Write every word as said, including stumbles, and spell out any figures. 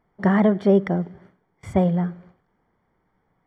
God of Jacob, Selah.